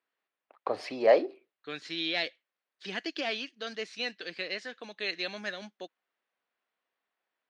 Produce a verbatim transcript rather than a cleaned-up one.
¿Con C I? Con C I. Fíjate que ahí donde siento, es que eso es como que, digamos, me da un poco